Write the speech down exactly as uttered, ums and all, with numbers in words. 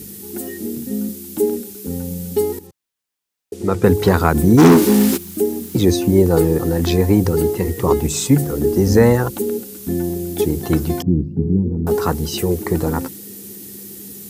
Je m'appelle Pierre Rabhi, je suis né dans le, en Algérie, dans les territoires du sud, dans le désert. J'ai été éduqué aussi bien dans ma tradition que dans la